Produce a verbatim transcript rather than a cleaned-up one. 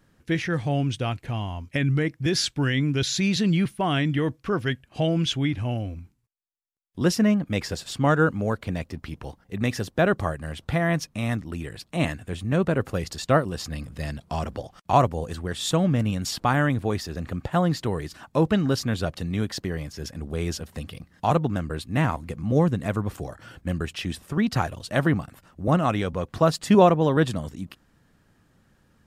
Fisher Homes dot com and make this spring the season you find your perfect home sweet home. Listening makes us smarter, more connected people. It makes us better partners, parents, and leaders. And there's no better place to start listening than Audible. Audible is where so many inspiring voices and compelling stories open listeners up to new experiences and ways of thinking. Audible members now get more than ever before. Members choose three titles every month, one audiobook plus two Audible originals that you